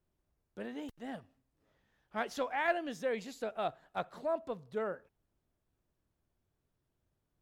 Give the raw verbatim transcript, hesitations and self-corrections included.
But it ain't them. All right, so Adam is there. He's just a, a, a clump of dirt.